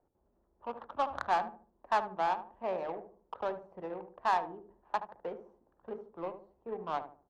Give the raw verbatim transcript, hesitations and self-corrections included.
Pwll Crochan, Camfa, Rhew, Croesryw, Caib, Ffacbys, Clustblwch, Hiwmor.